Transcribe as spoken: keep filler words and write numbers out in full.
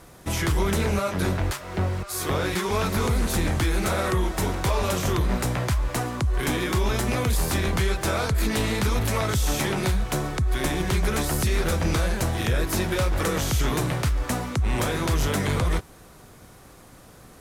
Чего не надо, свою ладонь тебе на руку положу и улыбнусь тебе, так не идут морщины. Ты не грусти, родная, я тебя прошу, моего же мёртвого.